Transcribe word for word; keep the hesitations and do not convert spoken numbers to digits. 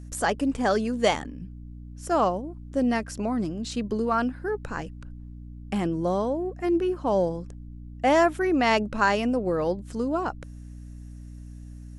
Perhaps I can tell you then." So the next morning she blew on her pipe, and lo and behold, every magpie in the world flew up.